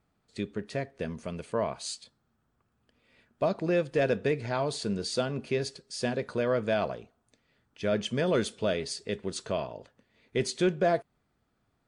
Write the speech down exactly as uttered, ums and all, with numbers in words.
to protect them from the frost. Buck lived at a big house in the sun-kissed Santa Clara Valley. Judge Miller's place, it was called. It stood back